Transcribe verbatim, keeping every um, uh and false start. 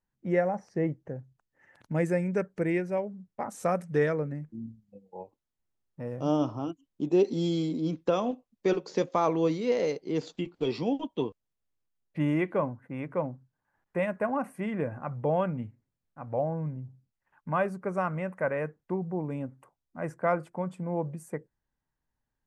e ela aceita, mas ainda presa ao passado dela, né? É. Aham. E, de- e então, pelo que você falou aí, é, eles ficam juntos? Ficam, ficam. Tem até uma filha, a Bonnie. A Bonnie. Mas o casamento, cara, é turbulento. A Scarlett continua obcecada